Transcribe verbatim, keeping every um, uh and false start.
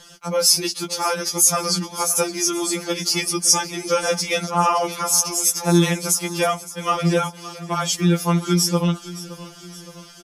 Aber es finde ich total interessant, also du hast dann diese Musikalität sozusagen in deiner D N A und hast dieses Talent. Es gibt ja immer wieder Beispiele von Künstlerinnen und Künstlern.